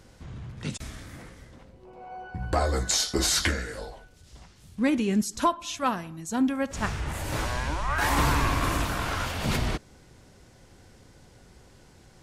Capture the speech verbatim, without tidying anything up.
Balance the scale. Radiant's top shrine is under attack.